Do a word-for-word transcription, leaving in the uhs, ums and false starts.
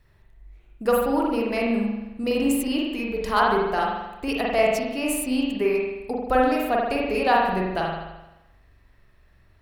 ਗ਼ਫੂਰ ਨੇ ਮੈਨੂੰ ਮੇਰੀ ਸੀਟ ਤੇ ਬਿਠਾ ਦਿੱਤਾ ਤੇ ਅਟੈਚੀਕੇਸ ਸੀਟ ਦੇ ਉਪਰਲੇ ਫੱਟੇ ਤੇ ਰੱਖ ਦਿੱਤਾ.